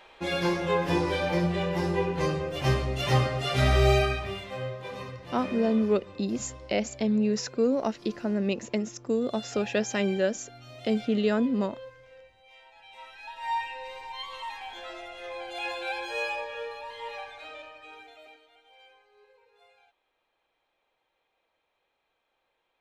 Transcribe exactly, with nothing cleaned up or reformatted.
Auckland Road East, S M U School of Economics and School of Social Sciences, and Hillion Mall.